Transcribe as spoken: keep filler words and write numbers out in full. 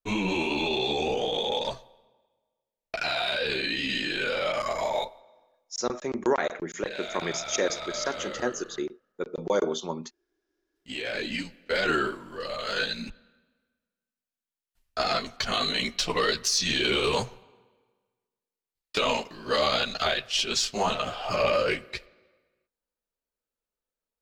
Something bright reflected from his chest with such intensity that the boy was momentarily. Yeah, you better run. I'm coming towards you. Don't run, I just want a hug.